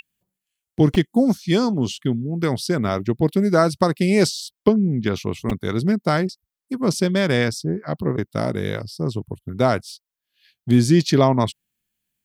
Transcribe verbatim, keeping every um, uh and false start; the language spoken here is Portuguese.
porque confiamos que o mundo é um cenário de oportunidades para quem expande as suas fronteiras mentais e você merece aproveitar essas oportunidades. Visite lá o nosso